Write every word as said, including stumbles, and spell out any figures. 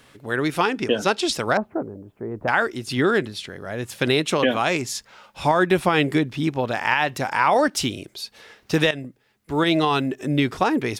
Where do we find people? Yeah. It's not just the restaurant industry. It's our, it's your industry, right? It's financial yeah. advice. Hard to find good people to add to our teams to then bring on a new client base.